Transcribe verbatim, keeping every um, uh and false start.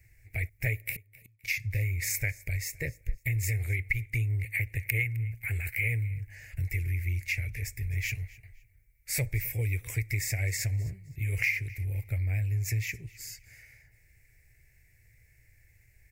By taking each day step by step and then repeating it again and again until we reach our destination. So before you criticize someone, you should walk a mile in their shoes.